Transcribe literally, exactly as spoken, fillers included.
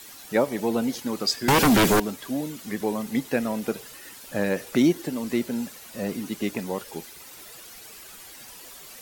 Ja, wir wollen nicht nur das hören, wir wollen tun, wir wollen miteinander äh, beten und eben äh, in die Gegenwart Gottes.